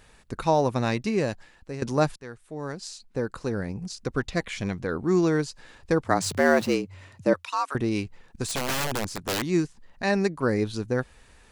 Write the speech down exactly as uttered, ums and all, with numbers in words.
the call of an idea, they had left their forests, their clearings, the protection of their rulers, their prosperity, their poverty, the surroundings of their youth, and the graves of their